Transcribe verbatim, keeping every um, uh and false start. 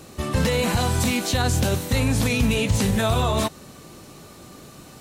They help teach us the things we need to know.